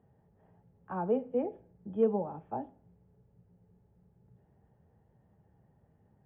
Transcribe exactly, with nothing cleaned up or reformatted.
A veces llevo gafas.